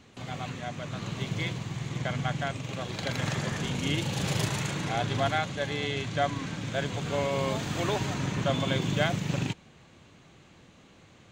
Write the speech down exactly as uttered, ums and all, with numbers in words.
mengalami hambatan sedikit dikarenakan curah hujan yang cukup tinggi, nah, di mana dari jam dari pukul sepuluh sudah mulai hujan.